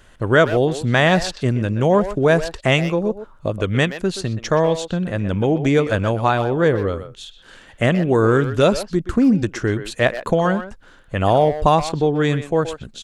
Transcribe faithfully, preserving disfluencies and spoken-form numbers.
The rebels massed in the northwest angle of the Memphis and Charleston and the Mobile and Ohio railroads, and were thus between the troops at Corinth and all possible reinforcements.